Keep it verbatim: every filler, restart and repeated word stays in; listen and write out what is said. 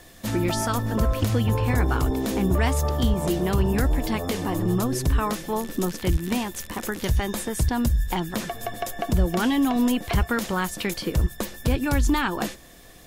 for yourself and the people you care about, and rest easy knowing you're protected by the most powerful, most advanced Pepper defense system ever. The one and only Pepper Blaster two. Get yours now at